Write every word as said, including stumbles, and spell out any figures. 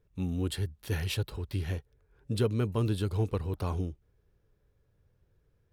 مجھے دہشت ہوتی ہے جب میں بند جگہوں پر ہوتا ہوں۔